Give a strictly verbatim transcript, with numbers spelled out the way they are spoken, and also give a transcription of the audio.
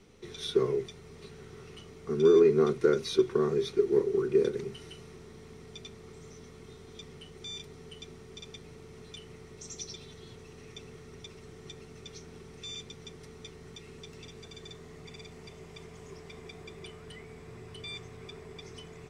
So I'm really not that surprised at what we're getting.